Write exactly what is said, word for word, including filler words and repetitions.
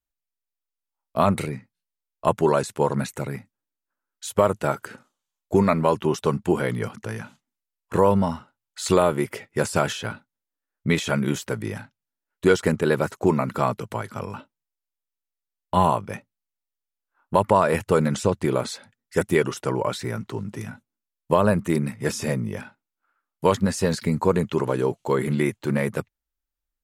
Andri, apulaispormestari. Spartak, kunnanvaltuuston puheenjohtaja. Roma, Slavik ja Sasha, Mishan ystäviä, työskentelevät kunnan kaatopaikalla. Aave, vapaaehtoinen sotilas ja tiedusteluasiantuntija. Valentin ja Senja, Vosnesenskin kodinturvajoukkoihin liittyneitä